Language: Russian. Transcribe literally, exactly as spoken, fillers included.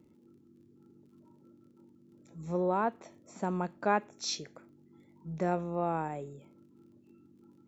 влад самокатчик давай